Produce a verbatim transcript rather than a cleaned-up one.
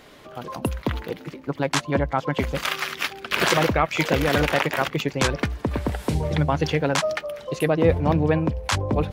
दिखा देता हूँ। लुक लाइक दिस, ये ट्रांसपेरेंट शीट्स है। इसके बाद क्राफ्ट शीट्स आई है, अलग अलग टाइप के क्राफ्ट की शीट्स हैं ये वाले, इसमें पाँच से छः कलर है। इसके बाद ये नॉन वुवन